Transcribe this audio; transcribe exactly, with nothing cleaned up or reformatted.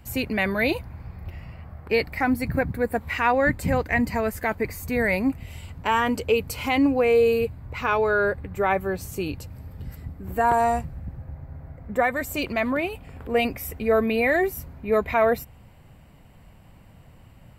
seat memory. It comes equipped with a power, tilt, and telescopic steering and a ten-way power driver's seat. The driver's seat memory links your mirrors, your power